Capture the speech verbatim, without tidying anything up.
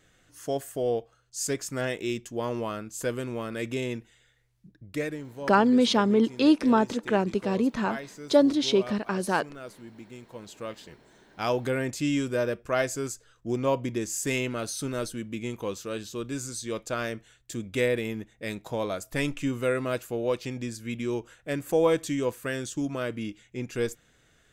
four four six nine eight one one seven one. Again, get involved. कांड में शामिल एकमात्र क्रांतिकारी था Chandrashekhar Azad. I will guarantee you that the prices will not be the same as soon as we begin construction. So this is your time to get in and call us. Thank you very much for watching this video, and forward to your friends who might be interested.